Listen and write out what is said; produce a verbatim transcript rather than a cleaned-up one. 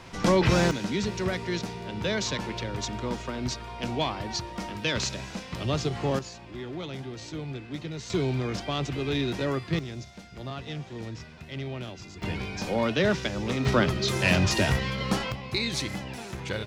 program and music directors and their secretaries and girlfriends and wives and their staff. Unless, of course, we are willing to assume that we can assume the responsibility that their opinions will not influence anyone else's opinions. Or their family and friends and staff. Easy.